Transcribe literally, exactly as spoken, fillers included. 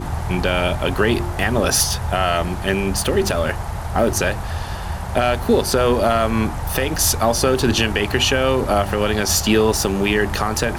and uh, a great analyst um, and storyteller, I would say. Uh, cool. So um, thanks also to the Jim Bakker Show uh, for letting us steal some weird content